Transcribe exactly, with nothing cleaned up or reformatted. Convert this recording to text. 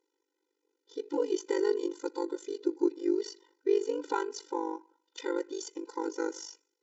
He put his talent in photography to good use, raising funds for charities and causes.